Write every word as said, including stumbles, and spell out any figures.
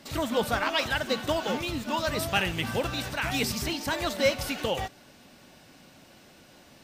Los hará bailar de todo. Mil dólares para el mejor disfraz. dieciséis años de éxito.